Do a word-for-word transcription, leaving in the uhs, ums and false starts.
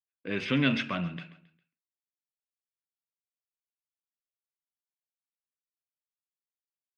Äh, ist schon ganz spannend.